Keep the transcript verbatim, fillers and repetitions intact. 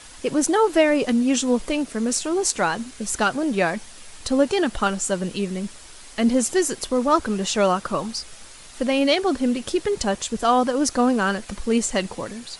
It was no very unusual thing for Mister Lestrade, of Scotland Yard, to look in upon us of an evening, and his visits were welcome to Sherlock Holmes, for they enabled him to keep in touch with all that was going on at the police headquarters.